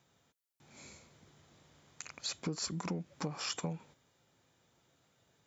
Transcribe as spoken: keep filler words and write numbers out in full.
спецгруппа что